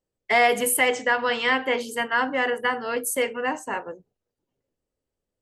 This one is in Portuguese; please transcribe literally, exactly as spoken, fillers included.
É de sete da manhã até as dezenove horas da noite, segunda a sábado.